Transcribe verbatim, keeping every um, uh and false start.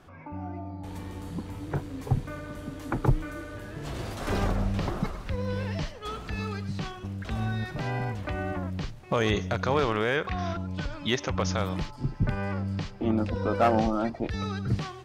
Oye, acabo de volver y esto ha pasado. Y nos explotamos una vez que...